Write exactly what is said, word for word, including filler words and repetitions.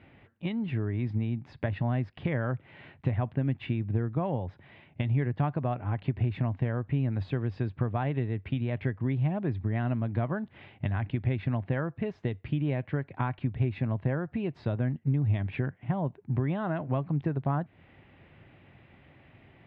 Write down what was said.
injuries need specialized care to help them achieve their goals. And here to talk about occupational therapy and the services provided at Pediatric Rehab is Brianna McGovern, an occupational therapist at Pediatric Occupational Therapy at Southern New Hampshire Health. Brianna, welcome to the pod.